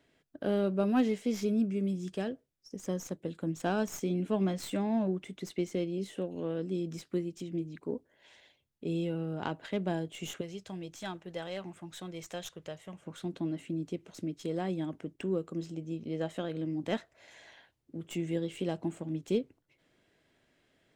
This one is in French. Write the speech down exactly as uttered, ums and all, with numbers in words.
Heu, bah, moi, j'ai fait génie biomédical, c'est ça s'appelle comme ça. C'est une formation où tu te spécialises sur, heu, les dispositifs médicaux et heu, après, bah, tu choisis ton métier un peu derrière en fonction des stages que tu as fait, en fonction de ton affinité pour ce métier-là. Il y a un peu de tout, heu, comme je l'ai dit, les affaires réglementaires où tu vérifies la conformité.